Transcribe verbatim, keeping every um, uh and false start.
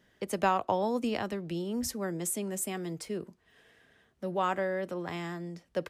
It's about all the other beings who are missing the salmon too. The water, the land, the